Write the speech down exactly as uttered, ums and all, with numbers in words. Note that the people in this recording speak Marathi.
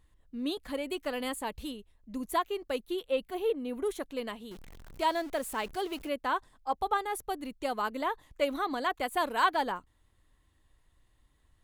मी खरेदी करण्यासाठी दुचाकींपैकी एकही निवडू शकले नाही, त्यानंतर सायकल विक्रेता अपमानास्पदरीत्या वागला तेव्हा मला त्याचा राग आला.